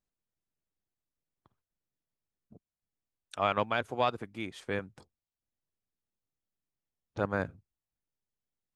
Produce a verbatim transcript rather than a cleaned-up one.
اه يعني هم عرفوا بعض في الجيش، فهمت. تمام.